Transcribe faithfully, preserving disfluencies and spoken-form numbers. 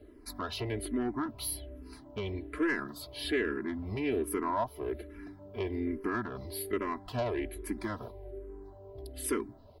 expression in small groups, in prayers shared, in meals that are offered, in burdens that are carried together. So,